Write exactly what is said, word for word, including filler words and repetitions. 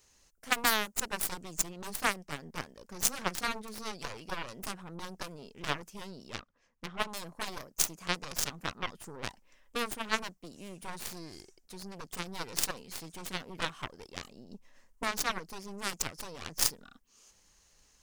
看到这个手笔直影片虽然短短的，可是好像就是有一个人在旁边跟你聊天一样，然后你也会有其他的想法冒出来。例如说他的比喻就是就是那个专业的摄影师就像遇到好的牙医，那像我最近在矫正牙齿嘛，